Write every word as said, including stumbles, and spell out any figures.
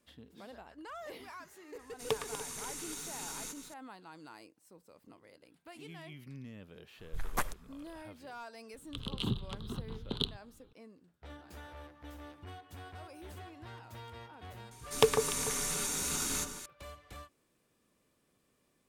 Running back. No, we're absolutely not running that back. I can share. I can share my limelight, sort of, not really. But you, you know, you've never shared the limelight. No, have darling, you? It's impossible. I'm so, you know, I'm so in. Oh, wait, who's doing it now? Oh, okay.